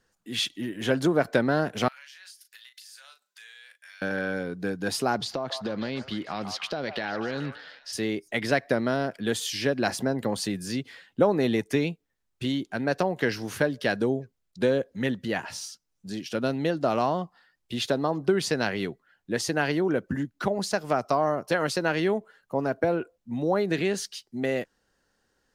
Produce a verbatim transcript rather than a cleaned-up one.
je, je le dis ouvertement, j'enregistre l'épisode de, euh, de, de Slab Stocks demain, puis en discutant avec Aaron, c'est exactement le sujet de la semaine qu'on s'est dit. Là, on est l'été, puis admettons que je vous fais le cadeau de mille dollars. Je te donne mille dollars, puis je te demande deux scénarios. Le scénario le plus conservateur, tu sais, un scénario qu'on appelle moins de risque, mais